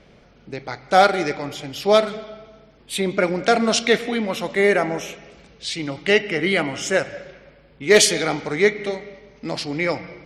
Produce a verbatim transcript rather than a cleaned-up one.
de pactar y de consensuar, sin preguntarnos qué fuimos o qué éramos, sino qué queríamos ser. Y ese gran proyecto nos unió.